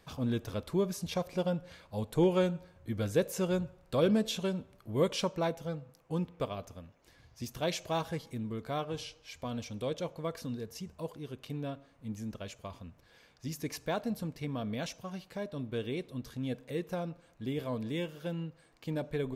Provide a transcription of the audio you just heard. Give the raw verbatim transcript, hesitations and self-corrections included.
und Literaturwissenschaftlerin, Autorin, Übersetzerin, Dolmetscherin, Workshopleiterin und Beraterin. Sie ist dreisprachig in Bulgarisch, Spanisch und Deutsch aufgewachsen und erzieht auch ihre Kinder in diesen drei Sprachen. Sie ist Expertin zum Thema Mehrsprachigkeit und berät und trainiert Eltern, Lehrer und Lehrerinnen, Kinderpädagogen